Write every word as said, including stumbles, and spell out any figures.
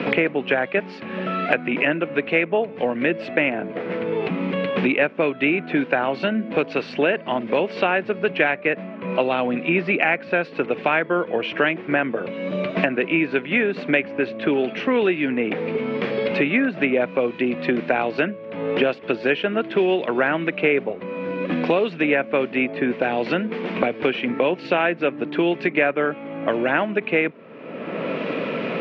cable jackets at the end of the cable or mid-span. The F O D two thousand puts a slit on both sides of the jacket, allowing easy access to the fiber or strength member. And the ease of use makes this tool truly unique. To use the F O D two thousand, just position the tool around the cable. Close the F O D two thousand by pushing both sides of the tool together around the cable